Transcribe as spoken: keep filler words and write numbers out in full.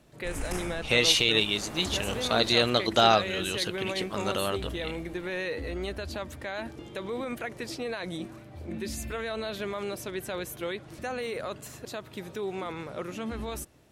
Her şeyle gezdiği için o. Sadece yanına gıda almıyor, yoksa bütün ekipmanları vardı. Gdyby nie ta czapka, to byłbym praktycznie nagi, gdyż sprawia ona, że mam na sobie cały strój. Dalej od czapki w dół mam różowe włosy.